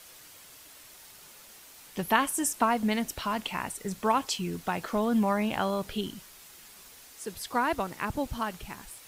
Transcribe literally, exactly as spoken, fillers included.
The Fastest Five Minutes podcast is brought to you by Crowell and Moring L L P. Subscribe on Apple Podcasts,